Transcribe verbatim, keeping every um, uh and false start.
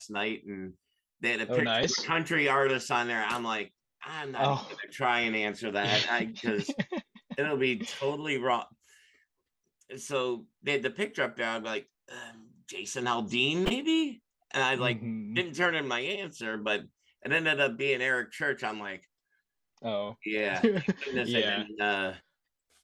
night, and they had a picture oh, nice. of country artists on there. I'm like, I'm not oh. gonna try and answer that because it'll be totally wrong. So they had the picture up there. I'm like, um, Jason Aldean, maybe, and I like mm-hmm. didn't turn in my answer, but it ended up being Eric Church. I'm like, oh yeah, yeah. And, uh,